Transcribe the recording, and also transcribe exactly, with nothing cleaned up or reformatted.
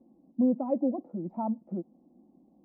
มือซ้ายกูก็ถือชามถือ